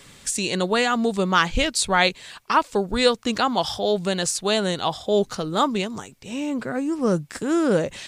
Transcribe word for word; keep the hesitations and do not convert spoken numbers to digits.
See, and the way I'm moving my hips, right, I for real think I'm a whole Venezuelan, a whole Colombian. I'm like, damn, girl, you look good.